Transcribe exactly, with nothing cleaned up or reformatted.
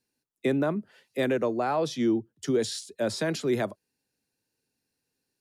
in them, and it allows you to es- essentially have